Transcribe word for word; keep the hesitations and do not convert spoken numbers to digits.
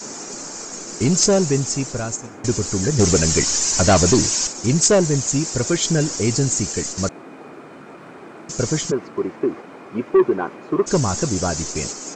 Insolvency process ஈடுபட்டுள்ள நிறுவனங்கள், அதாவது இன்சால்வென்சி ப்ரொஃபஷனல் ஏஜென்சிகள் மற்றும் ப்ரொஃபஷனல்ஸ் குறித்து இப்போது நான் சுருக்கமாக விவாதிப்பேன்.